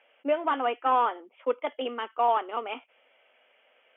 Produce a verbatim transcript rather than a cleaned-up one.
เรื่องวันไว้ก่อนชุดกระติมมาก่อนเนอะไหม